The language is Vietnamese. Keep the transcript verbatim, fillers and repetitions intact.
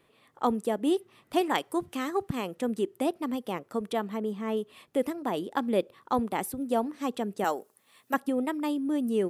Ông cho biết, thấy loại cúc khá hút hàng trong dịp Tết năm hai nghìn không trăm hai mươi hai, từ tháng bảy âm lịch, ông đã xuống giống hai trăm chậu. Mặc dù năm nay mưa nhiều